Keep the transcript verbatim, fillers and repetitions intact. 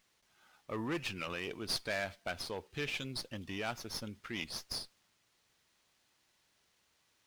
Originally it was staffed by Sulpicians and diocesan priests.